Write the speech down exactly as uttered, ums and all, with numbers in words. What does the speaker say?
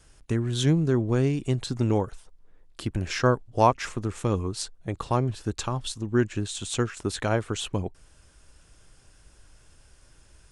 They resumed their way into the north, keeping a sharp watch for their foes and climbing to the tops of the ridges to search the sky for smoke.